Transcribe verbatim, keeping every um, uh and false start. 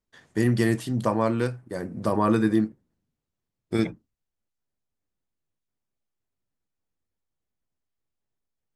Benim genetiğim damarlı. Yani damarlı dediğim böyle